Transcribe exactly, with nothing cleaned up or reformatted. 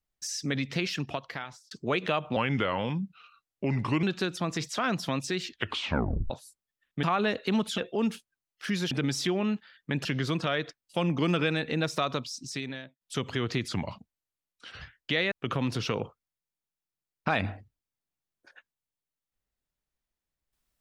Meditation Podcast Wake Up, Wind Down und gründete zweitausendzweiundzwanzig mentale, emotionale und physische Mission, mentale Gesundheit von Gründerinnen in der Startup-Szene zur Priorität zu machen. Gerrit, willkommen zur Show. Hi.